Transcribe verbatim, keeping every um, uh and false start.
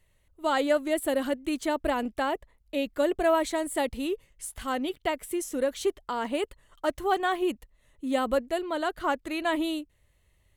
वायव्य सरहद्दीच्या प्रांतात एकल प्रवाशांसाठी स्थानिक टॅक्सी सुरक्षित आहेत अथवा नाहीत याबद्दल मला खात्री नाही.